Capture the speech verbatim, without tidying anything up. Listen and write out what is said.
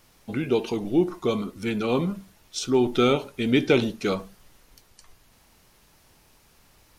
d'autres groupes comme Venom, Slaughter et Metallica.